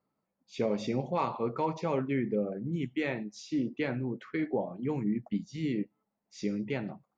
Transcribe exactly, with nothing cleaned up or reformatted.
小型化和高效率的逆变器电路推广用于笔记型电脑。